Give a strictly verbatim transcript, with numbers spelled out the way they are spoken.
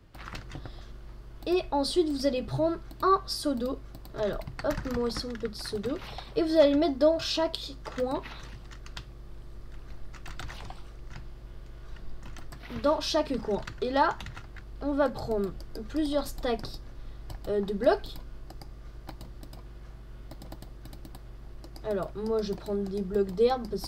Et ensuite, vous allez prendre un seau d'eau. Alors, hop, moi aussi mon petit seau d'eau. Et vous allez le mettre dans chaque coin. Dans chaque coin. Et là, on va prendre plusieurs stacks euh, de blocs. Alors, moi je vais prendre des blocs d'herbe parce